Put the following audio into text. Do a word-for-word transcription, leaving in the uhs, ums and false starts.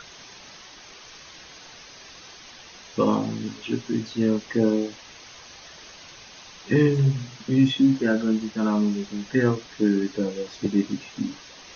Bon, je peux dire que euh, je suis qui a grandi dans l'amour de son père, que traverser des défis